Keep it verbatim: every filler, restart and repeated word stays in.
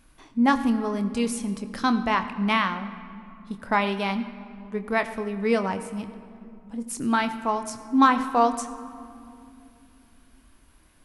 "Nothing will induce him to come back now," he cried again, regretfully realizing it. "But it's my fault, my fault."